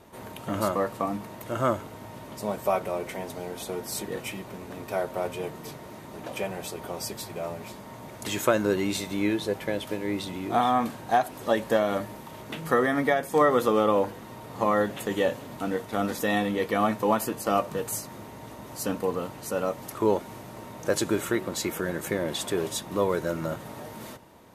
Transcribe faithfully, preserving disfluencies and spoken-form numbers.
uh-huh. Spark Fun. Uh-huh. It's only five dollar transmitter, so it's super yeah. cheap, and the entire project like, generously costs sixty dollars. Did you find that easy to use, that transmitter easy to use? Um, after, like the programming guide for it was a little hard to get under to understand and get going, but once it's up, it's simple to set up. Cool. That's a good frequency for interference too. It's lower than the